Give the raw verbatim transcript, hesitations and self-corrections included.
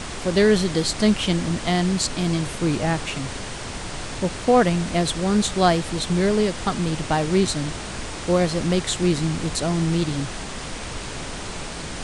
for there is a distinction in ends and in free action. According as one's life is merely accompanied by reason, or as it makes reason its own medium.